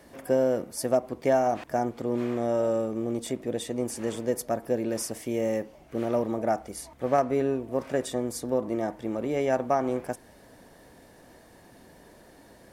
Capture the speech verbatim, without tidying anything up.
că se va putea ca într-un uh, municipiu reședință de județ parcările să fie până la urmă gratis. Probabil vor trece în subordinea primăriei, iar banii în casă